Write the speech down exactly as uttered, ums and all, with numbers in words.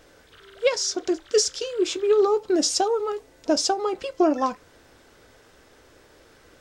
Yes, with the, this key we should be able to open the cell and my, the cell my people are locked.